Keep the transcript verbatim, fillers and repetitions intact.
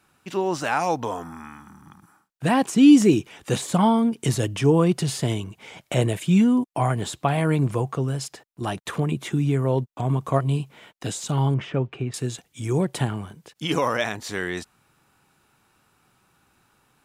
Beatles album? That's easy. The song is a joy to sing. And if you are an aspiring vocalist like twenty-two-year-old Paul McCartney, the song showcases your talent. Your answer is